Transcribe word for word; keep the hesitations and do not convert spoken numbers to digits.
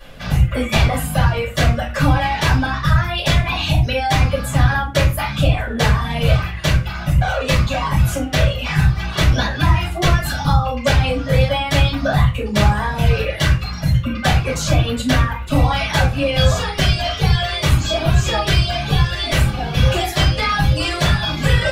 Then I saw you from the corner of my eye, and it hit me like a ton of bricks, I can't lie. Oh, you got to me. My life was alright, living in black and white, but you changed my point of view. Show me your colors, show, show me your colors, 'cause without you I'm blue.